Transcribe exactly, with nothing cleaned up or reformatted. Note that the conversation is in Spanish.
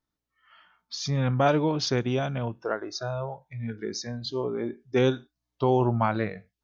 Sin embargo, sería neutralizado en el descenso de, del Tourmalet.